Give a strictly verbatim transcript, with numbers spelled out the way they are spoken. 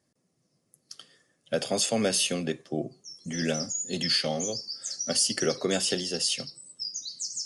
La transformation des peaux, du lin et du chanvre, ainsi que leur commercialisation.